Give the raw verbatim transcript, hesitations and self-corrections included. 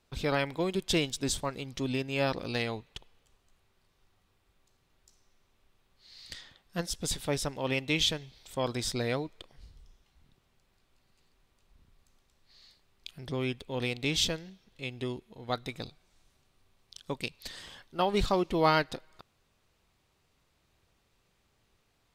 Here I am going to change this one into linear layout and specify some orientation for this layout. Android orientation into vertical. Okay, now we have to add